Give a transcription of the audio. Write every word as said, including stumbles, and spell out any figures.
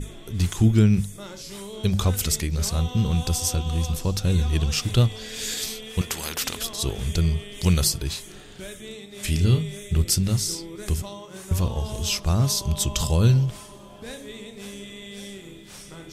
die Kugeln im Kopf des Gegners landen und das ist halt ein Riesenvorteil in jedem Shooter und du halt stirbst so und dann wunderst du dich. Viele nutzen das einfach auch aus Spaß, um zu trollen